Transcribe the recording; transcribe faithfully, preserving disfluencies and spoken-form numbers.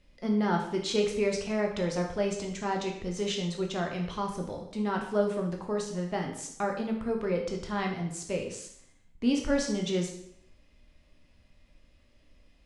enough that Shakespeare's characters are placed in tragic positions which are impossible, do not flow from the course of events, are inappropriate to time and space. These personages